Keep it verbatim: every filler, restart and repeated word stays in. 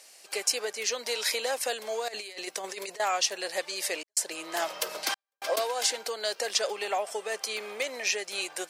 كتيبة جند الخلافة الموالية لتنظيم داعش الإرهابي في القصرين. وواشنطن تلجأ للعقوبات من جديد